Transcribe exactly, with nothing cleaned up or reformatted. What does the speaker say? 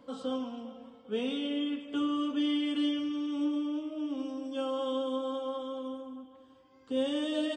വീട്ടുപിരിഞ്ഞോ കേ